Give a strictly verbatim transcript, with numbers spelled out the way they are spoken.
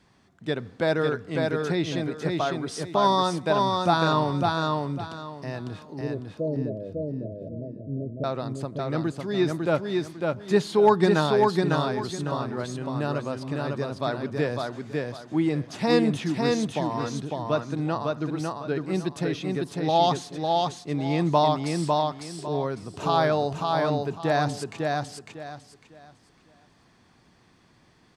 get a better, get a better invitation, invitation. If I respond, if I respond then I'm bound, bound, bound and, and, and out on something. Number three is number the, three is the disorganized, disorganized responder. responder. None of us can None identify, us can with, identify this. with this. We intend, we intend to, respond, to respond, but the, no, but the, the, the, the invitation, the gets, invitation lost, gets lost in the inbox, in the inbox or the pile, pile on the desk. The desk.